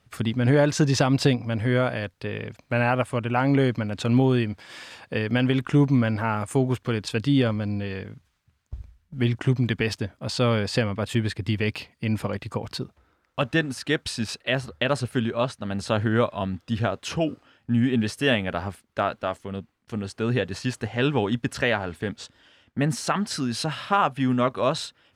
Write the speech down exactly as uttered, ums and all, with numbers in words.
Fordi man hører altid de samme ting. Man hører, at øh, man er der for det lange løb, man er tålmodig, øh, man vil klubben, man har fokus på dets værdier, man øh, vil klubben det bedste. Og så øh, ser man bare typisk, at de er væk inden for rigtig kort tid. Og den skepsis er, er der selvfølgelig også, når man så hører om de her to nye investeringer, der har, der, der har fundet, fundet sted her det sidste halve år i B treoghalvfems. Men samtidig så har vi jo nok også